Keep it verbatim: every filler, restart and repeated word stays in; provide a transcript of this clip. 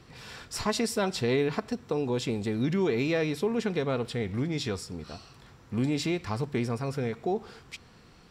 사실상 제일 핫했던 것이 이제 의료 에이아이 솔루션 개발 업체의 루닛이었습니다. 루닛이 다섯 배 이상 상승했고